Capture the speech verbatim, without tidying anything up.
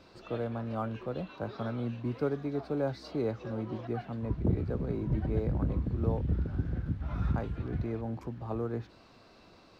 করে মানে অন করে। তো এখন আমি ভিতরের দিকে চলে আসছি, এখন ওই দিক দিয়ে সামনে পেরিয়ে যাব। এই দিকে অনেকগুলো হাই কোয়ালিটি এবং খুব ভালো রেস্ট